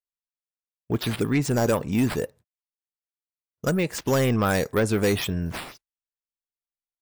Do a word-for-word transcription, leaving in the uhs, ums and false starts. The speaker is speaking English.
which is the reason I don't use it. Let me explain my reservations